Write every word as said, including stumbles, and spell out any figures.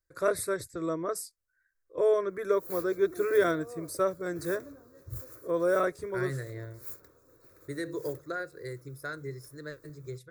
karşılaştırılamaz. O onu bir lokmada götürür yani timsah bence. Olaya hakim olur. Aynen ya. Bir de bu oklar e, timsahın derisini bence geçmez.